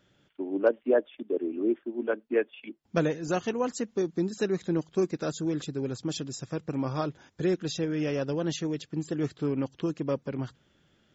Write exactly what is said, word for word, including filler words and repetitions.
سهولت زیات شي، د ریلوي سهولت زیات شي. بله ځاخیل وال چې په پنځه څلوېښتو نقطو کې تاسو ویل چې د ولسمشر د سفر پر مهال پریکړه شوې یا یادونه شوې چې پنځه څلوېښتو نقطو کې به پرمخ